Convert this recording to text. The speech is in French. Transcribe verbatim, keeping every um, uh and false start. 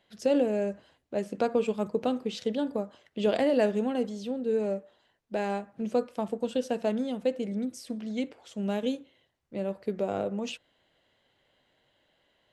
toute seule, heu, bah, c'est pas quand j'aurai un copain que je serai bien, quoi. Mais genre elle, elle a vraiment la vision de, heu, bah, une fois que enfin, faut construire sa famille, en fait et limite s'oublier pour son mari. Mais alors que, bah, moi je